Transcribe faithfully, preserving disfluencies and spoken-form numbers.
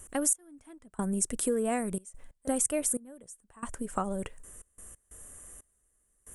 I was so intent upon these peculiarities that I scarcely noticed the path we followed.